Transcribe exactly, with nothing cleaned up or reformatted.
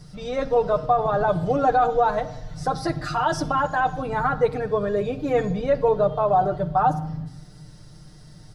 BA golgappa वाला वो लगा हुआ है। सबसे खास बात आपको यहाँ देखने को मिलेगी कि एमबीए गोलगप्पा वालों के पास